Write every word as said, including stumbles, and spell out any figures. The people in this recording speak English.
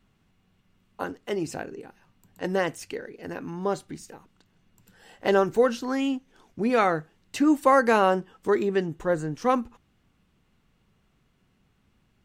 on any side of the aisle. And that's scary, and that must be stopped. And unfortunately, we are too far gone for even President Trump